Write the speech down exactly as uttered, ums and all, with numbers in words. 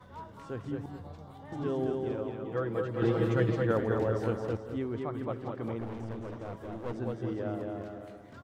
So he still, you know, very much getting, trying to figure out where it was. So, so he was talking about Tuckamania and stuff like that, but it wasn't the, uh,